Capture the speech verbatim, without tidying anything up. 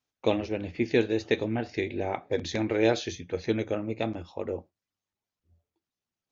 Con los beneficios de este comercio y la pensión real su situación económica mejoró.